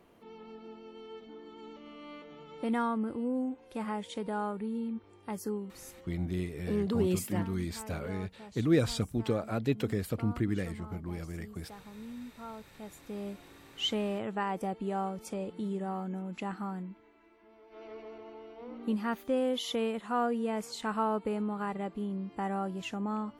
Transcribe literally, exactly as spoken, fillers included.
به نام او che هرچه داریم Quindi eh, induista. induista. E, e lui ha saputo, ha detto che è stato un privilegio per lui avere questo. شعر و ادبیات ایران و جهان. این هفته شعرهایی از شهاب مقربین برای شما